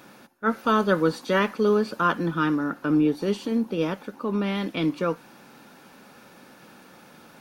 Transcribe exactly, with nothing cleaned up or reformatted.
Her father was Jack Louis Ottenheimer, a musician, theatrical man, and joke.